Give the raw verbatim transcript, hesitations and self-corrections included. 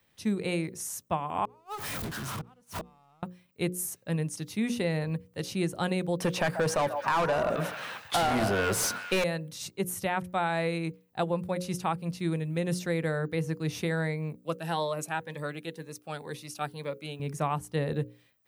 to a spa, which is not a spa. It's an institution that she is unable to check herself out of. Jesus. Uh, and it's staffed by, at one point she's talking to an administrator, basically sharing what the hell has happened to her to get to this point where she's talking about being exhausted